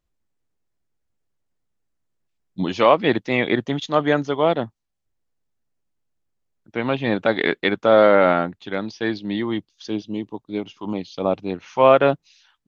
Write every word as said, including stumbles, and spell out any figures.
Jovem, ele tem, ele tem vinte e nove anos agora. Então imagina, ele tá, ele tá tirando seis mil e seis mil e poucos euros por mês, o salário dele. Fora